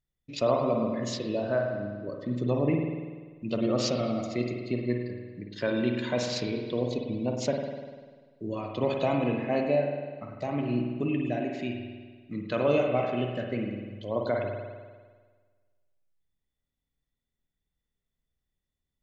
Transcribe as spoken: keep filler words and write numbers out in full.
بصراحة لما بحس الأهل واقفين في ظهري، ده بيأثر على نفسيتي كتير جدا، بتخليك حاسس إن أنت واثق من نفسك، وهتروح تعمل الحاجة، هتعمل كل اللي عليك فيها. أنت رايح وعارف إن أنت هتنجح، أنت وراك أهلك.